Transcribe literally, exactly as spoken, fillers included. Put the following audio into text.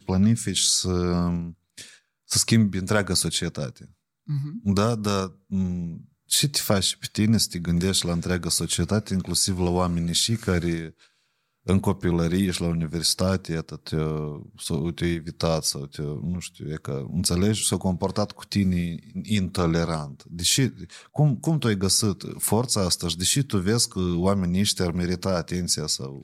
planifici să, să schimbi întreaga societate. Uh-huh. Da, dar ce te faci pe tine să te gândești la întreaga societate, inclusiv la oamenii și care în copilărie și la universitate te-au te evitat sau te, nu știu, e că înțelegi, s-au comportat cu tine intolerant. Deși, cum, cum tu ai găsit forța asta și deși tu vezi că oamenii ăștia ar merita atenția sau